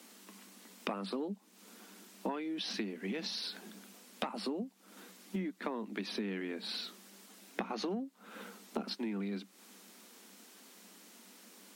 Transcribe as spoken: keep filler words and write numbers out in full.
Basil? Are you serious? Basil? You can't be serious. Basil? That's nearly as